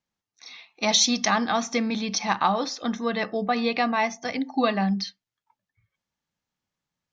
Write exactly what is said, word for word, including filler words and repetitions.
Er schied dann aus dem Militär aus und wurde Oberjägermeister in Kurland.